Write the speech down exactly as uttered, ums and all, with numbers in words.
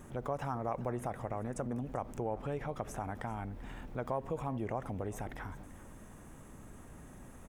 แล้วก็ทางบริษัทของเราเนี่ยจำเป็นต้องปรับตัวเพื่อให้เข้ากับสถานการณ์แล้วก็เพื่อความอยู่รอดของบริษัทค่ะ